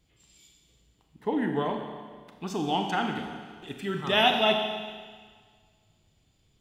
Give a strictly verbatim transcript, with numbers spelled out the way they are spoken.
I told you, bro. That's a long time ago. If your huh. dad, like,